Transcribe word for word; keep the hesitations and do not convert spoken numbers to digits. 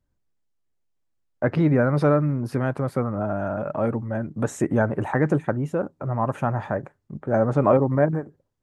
اكيد يعني مثلا سمعت مثلا ايرون مان، بس يعني الحاجات الحديثه انا ما اعرفش عنها حاجه. يعني مثلا ايرون مان